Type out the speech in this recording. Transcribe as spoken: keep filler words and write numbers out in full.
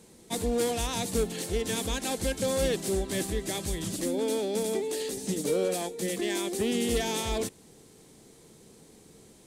Chaguo lako, ina maana upendo wetu umefika mwisho. Si bora ungeniambia